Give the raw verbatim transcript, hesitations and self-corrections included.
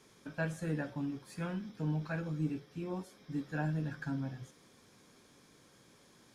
Al apartarse de la conducción tomó cargos directivos detrás de las cámaras.